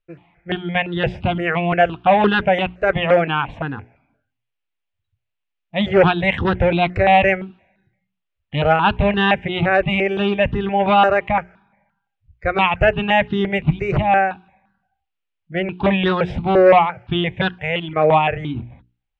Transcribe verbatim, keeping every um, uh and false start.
ممن يستمعون القول فيتبعون أحسنه. أيها الإخوة الأكارم، قراءتنا في هذه الليلة المباركة كما اعتدنا في مثلها من كل أسبوع في فقه المواريث.